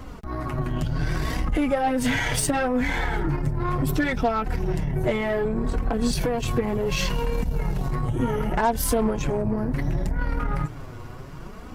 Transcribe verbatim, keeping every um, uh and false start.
Hey guys, so it's three o'clock and I just finished Spanish. Yeah, I have so much homework.